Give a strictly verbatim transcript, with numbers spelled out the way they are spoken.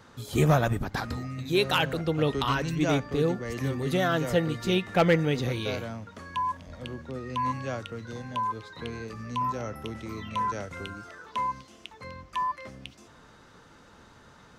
ये वाला भी बता दो, ये कार्टून तुम लोग आज भी देखते हो, इसलिए मुझे आंसर नीचे ही कमेंट में चाहिए। रुको, ये निंजा हटोजी है ना दोस्तों, ये निंजा हटोजी, निंजा हटोजी।